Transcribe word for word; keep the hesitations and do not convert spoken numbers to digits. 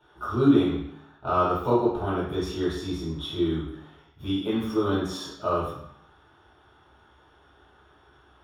including uh, the focal point of this year's season two, the influence of